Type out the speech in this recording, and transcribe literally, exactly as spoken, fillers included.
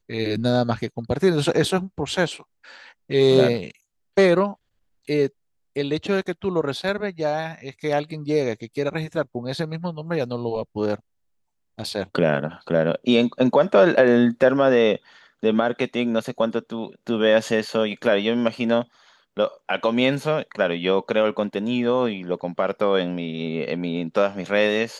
eh, nada más que compartir. Entonces, eso es un proceso. Claro. Eh, pero eh, el hecho de que tú lo reserves ya es que alguien llega que quiera registrar con ese mismo nombre, ya no lo va a poder hacer. Claro, claro. Y en, en cuanto al, al tema de, de marketing, no sé cuánto tú, tú veas eso. Y claro, yo me imagino, lo, al comienzo, claro, yo creo el contenido y lo comparto en mi, en mi, en todas mis redes.